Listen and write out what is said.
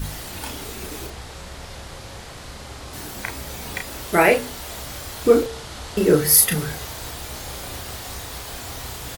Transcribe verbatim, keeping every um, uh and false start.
Right? We're a video store.